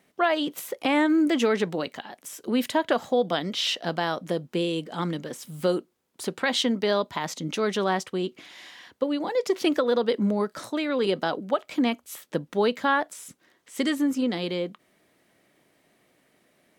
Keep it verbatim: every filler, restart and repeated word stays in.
rights and the Georgia boycotts. We've talked a whole bunch about the big omnibus vote suppression bill passed in Georgia last week, but we wanted to think a little bit more clearly about what connects the boycotts, Citizens United,